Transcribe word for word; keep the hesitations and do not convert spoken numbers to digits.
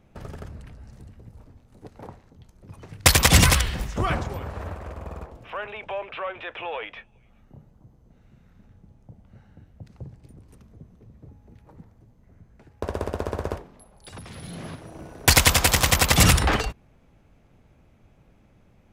Scratch one! Friendly bomb drone deployed.